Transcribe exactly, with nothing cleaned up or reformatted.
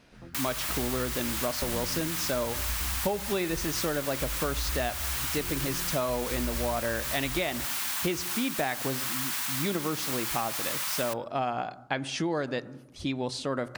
much cooler than Russell Wilson. So hopefully this is sort of like a first step, dipping his toe in the water. And again, his feedback was universally positive. So uh, I'm sure that he will sort of